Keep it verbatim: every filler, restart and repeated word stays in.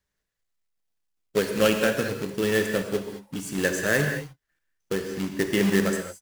pues no hay tantas oportunidades tampoco. Y si las hay, pues sí te tiende más